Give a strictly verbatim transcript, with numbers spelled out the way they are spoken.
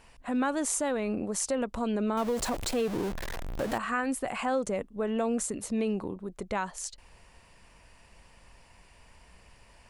Her mother's sewing was still upon the marble-top table, but the hands that held it were long since mingled with the dust.